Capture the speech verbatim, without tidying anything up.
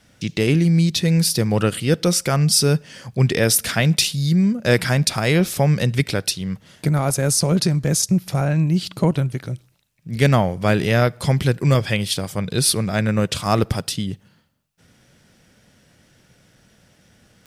die Daily Meetings, der moderiert das Ganze und er ist kein Team, äh, kein Teil vom Entwicklerteam. Genau, also er sollte im besten Fall nicht Code entwickeln. Genau, weil er komplett unabhängig davon ist und eine neutrale Partie.